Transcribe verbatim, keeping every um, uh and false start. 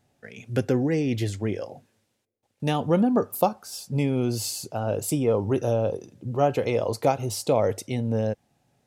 but the rage is real. Now, remember, Fox News uh, C E O uh, Roger Ailes got his start in the